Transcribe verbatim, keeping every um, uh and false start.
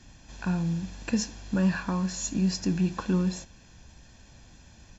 um cause my house used to be closed